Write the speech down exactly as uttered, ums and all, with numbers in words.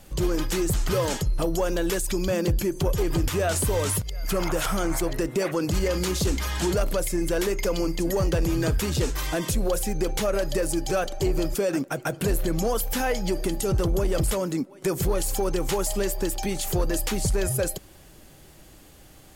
Doing this blow, I wanna rescue many people, even their souls, from the hands of the devil. Ndiye mission kulapa sinzaleka muntu wanga nina vision until I see the paradise without even failing. I, I place the most high, you can tell the way I'm sounding. The voice for the voiceless, the speech for the speechless.